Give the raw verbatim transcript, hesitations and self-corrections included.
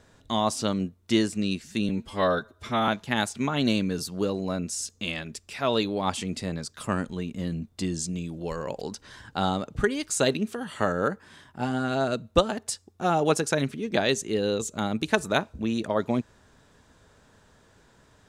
awesome Disney theme park podcast. My name is Will Lentz, and Kelly Washington is currently in Disney World. Um, pretty exciting for her, uh, but uh, what's exciting for you guys is um, because of that, we are going